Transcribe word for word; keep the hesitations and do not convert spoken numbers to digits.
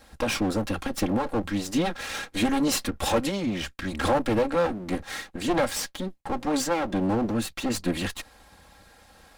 attache aux interprètes, c'est le moins qu'on puisse dire. Violoniste prodige, puis grand pédagogue, Wieniawski composa de nombreuses pièces de virtu.